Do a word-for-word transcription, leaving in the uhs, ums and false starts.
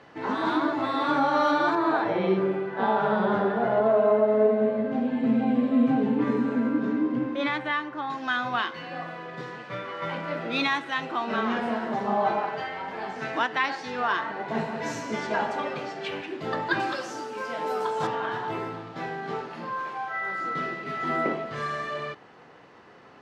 皆さんこんばんは。皆さんこんばんは。私は